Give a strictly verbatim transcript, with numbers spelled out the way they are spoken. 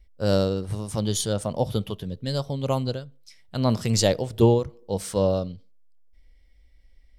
Uh, van, dus, uh, van ochtend tot en met middag onder andere. En dan ging zij of door of... Uh,